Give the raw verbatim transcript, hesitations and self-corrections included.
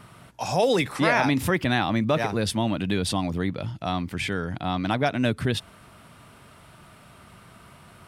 Holy crap. Yeah, I mean, freaking out. I mean, bucket yeah. list moment to do a song with Reba, um, for sure. Um, and I've gotten to know Chris